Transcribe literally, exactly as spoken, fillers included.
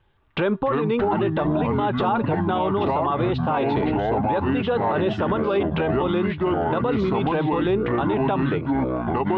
ટ્રેમ્પોલિનિંગ અને ટમ્બલિંગમાં ચાર ઘટનાઓનો સમાવેશ થાય છે: વ્યક્તિગત અને સમન્વયિત ટ્રેમ્પોલિન, ડબલ મિની ટ્રેમ્પોલિન અને ટમ્બલિંગ.